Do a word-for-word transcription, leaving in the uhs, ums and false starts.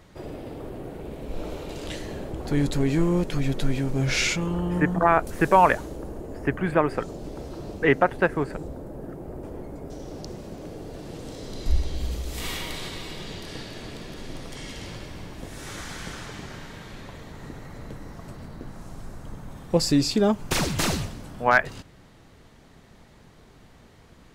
Toyo Toyo, Toyo Toyo machin... C'est pas, c'est pas en l'air, c'est plus vers le sol. Et pas tout à fait au sol. Oh, c'est ici là? Ouais.